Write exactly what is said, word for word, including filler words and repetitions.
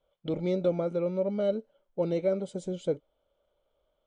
durmiendo más de lo normal o negándose a hacer sus actividades.